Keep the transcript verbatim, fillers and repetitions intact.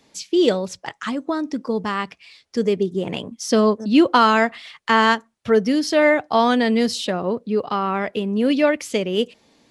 feels, but I want to go back to the beginning. So you are a producer on a news show. You are in New York City.